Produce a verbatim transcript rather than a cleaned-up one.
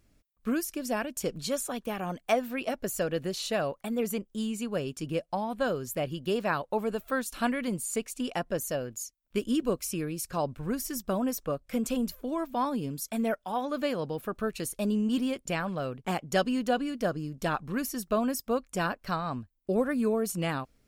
Bruce gives out a tip just like that on every episode of this show, and there's an easy way to get all those that he gave out over the first one hundred sixty episodes. The ebook series called Bruce's Bonus Book contains four volumes, and they're all available for purchase and immediate download at w w w dot bruces bonus book dot com. Order yours now.